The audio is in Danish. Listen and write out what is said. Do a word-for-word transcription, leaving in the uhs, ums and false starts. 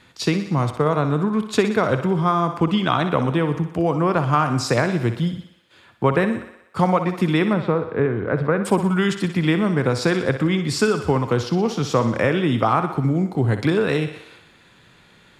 tænke mig at spørge dig, når du, du tænker, at du har på din ejendom, og der hvor du bor, noget, der har en særlig værdi, hvordan kommer det dilemma så, øh, altså hvordan får du løst det dilemma med dig selv, at du egentlig sidder på en ressource, som alle i Varde Kommune kunne have glæde af,